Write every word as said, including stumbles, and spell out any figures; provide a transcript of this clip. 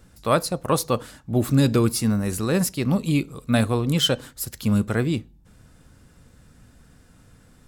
ситуація, просто був недооцінений Зеленський, ну і найголовніше, все-таки ми праві.